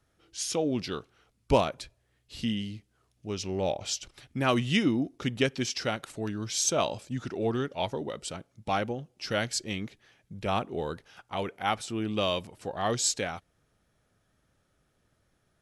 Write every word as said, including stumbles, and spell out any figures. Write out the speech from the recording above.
soldier, but he was lost. Now you could get this track for yourself. You could order it off our website, Bible Tracts Inc dot org. I would absolutely love for our staff